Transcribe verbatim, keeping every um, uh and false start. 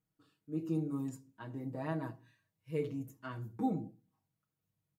making noise, and then Diana heard it, and boom,